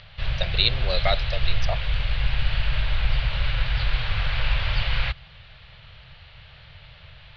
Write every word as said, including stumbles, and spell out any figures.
تمرين وبعد التمرين صح؟